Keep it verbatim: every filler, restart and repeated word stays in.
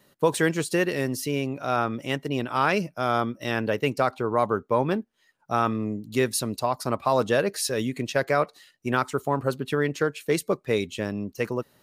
folks are interested in seeing um, Anthony and I, um, and I think Doctor Robert Bowman, um, give some talks on apologetics, uh, you can check out the Knox Reformed Presbyterian Church Facebook page and take a look